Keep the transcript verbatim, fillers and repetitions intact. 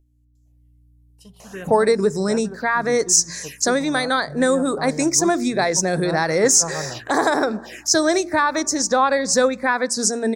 Recorded with Lenny Kravitz. Some of you might not know who, I think some of you guys know who that is. Um, so Lenny Kravitz, his daughter Zoe Kravitz was in the